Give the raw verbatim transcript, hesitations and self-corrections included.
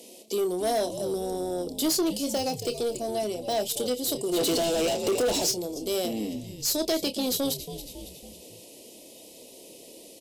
っていうのは、あの純粋に経済学的に考えれば人手不足の時代がやってくるはずなので、相対的にそう